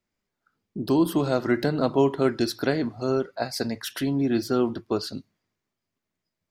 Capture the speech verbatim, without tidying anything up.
Those who have written about her describe her as an extremely reserved person.